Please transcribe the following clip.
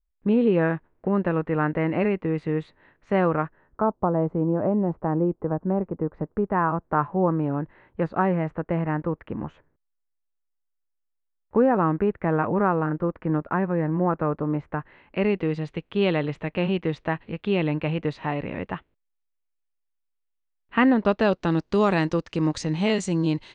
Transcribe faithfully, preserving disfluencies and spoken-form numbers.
Milieu, kuuntelutilanteen erityisyys, seura, kappaleisiin jo ennestään liittyvät merkitykset pitää ottaa huomioon, jos aiheesta tehdään tutkimus. Kujala on pitkällä urallaan tutkinut aivojen muotoutumista, erityisesti kielellistä kehitystä ja kielen kehityshäiriöitä. Hän on toteuttanut tuoreen tutkimuksen Helsingin